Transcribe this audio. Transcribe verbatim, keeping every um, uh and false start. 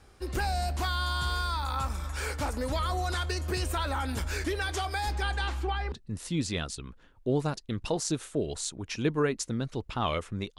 Paper, cause me want a big piece of land in a Jamaica, that's why. Enthusiasm, or that impulsive force which liberates the mental power from the